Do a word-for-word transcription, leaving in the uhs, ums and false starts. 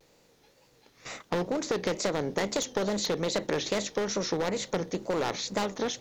Alguns d'aquests avantatges poden ser més apreciats pels usuaris particulars; d'altres,